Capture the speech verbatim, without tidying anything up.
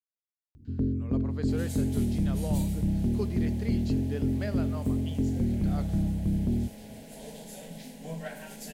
La professoressa Georgina Long, co-direttrice del Melanoma Institute.